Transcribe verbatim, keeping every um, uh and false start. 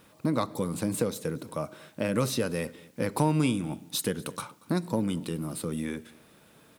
ね、学校の先生をしてるとか、えー、ロシアで、えー、公務員をしてるとか、ね、公務員っていうのはそういう